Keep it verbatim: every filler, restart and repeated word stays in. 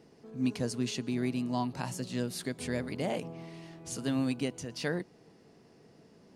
because we should be reading long passages of Scripture every day. So then when we get to church,